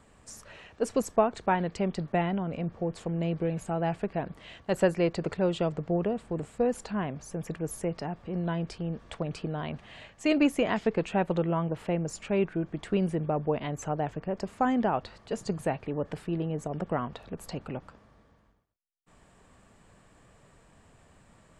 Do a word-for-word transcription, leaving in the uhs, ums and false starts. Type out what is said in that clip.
This was sparked by an attempted ban on imports from neighbouring South Africa. That has led to the closure of the border for the first time since it was set up in nineteen twenty-nine. C N B C Africa travelled along the famous trade route between Zimbabwe and South Africa to find out just exactly what the feeling is on the ground. Let's take a look.